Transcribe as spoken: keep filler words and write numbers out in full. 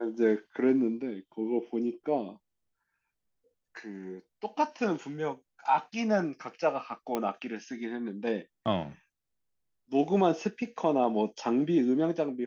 이제 그랬는데 그거 보니까 그 똑같은 분명 악기는 각자가 갖고 온 악기를 쓰긴 했는데 어. 녹음한 스피커나 뭐 장비, 음향 장비